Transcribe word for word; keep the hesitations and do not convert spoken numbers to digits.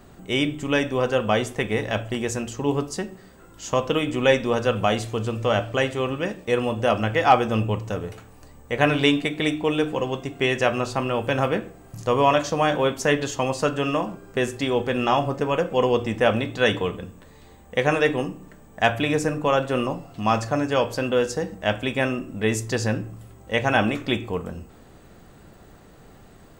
आठ जुलाई दो हज़ार बाईस থেকে অ্যাপ্লিকেশন শুরু হচ্ছে। সতেরোই জুলাই দু হাজার বাইশ পর্যন্ত অ্যাপ্লাই চলবে। এর মধ্যে আপনাকে আবেদন করতে হবে। এখানে লিঙ্কে ক্লিক করলে পরবর্তী পেজ আপনার সামনে ওপেন হবে। তবে অনেক সময় ওয়েবসাইটের সমস্যার জন্য পেজটি ওপেন নাও হতে পারে, পরবর্তীতে আপনি ট্রাই করবেন। এখানে দেখুন অ্যাপ্লিকেশন করার জন্য মাঝখানে যে অপশন রয়েছে অ্যাপ্লিক্যান্ট রেজিস্ট্রেশন, এখানে আপনি ক্লিক করবেন।